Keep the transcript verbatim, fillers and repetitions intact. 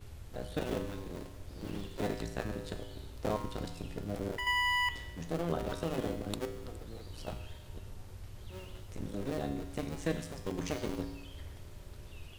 Ben söylüyorum hani gerekirse hani devamlı çalıştığım firmaları müşteri onaylarsa veriyorum hani olursa temiz oluyor yani teknik servis bu şekilde.